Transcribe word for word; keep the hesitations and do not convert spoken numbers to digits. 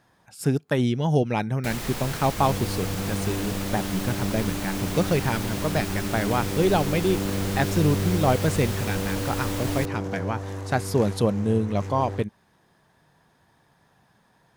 ซื้อตีเมื่อโฮมรันเท่านั้นคือต้องเข้าเป้าสุดๆจะซื้อแบบนี้ก็ทำได้เหมือนกันผมก็เคยทำครับก็แบ่งกันไปว่าเฮ้ยเราไม่ได้แอบสูตรที่ ร้อยเปอร์เซ็นต์ ขนาดนั้นก็อ่ะค่อยๆทำไปว่าสัดส่วนส่วนหนึ่งแล้วก็เป็น